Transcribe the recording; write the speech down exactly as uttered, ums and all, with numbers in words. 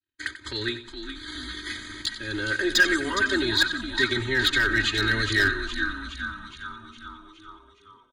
pulley. And uh, anytime you want, then you just dig in here and start reaching in there with your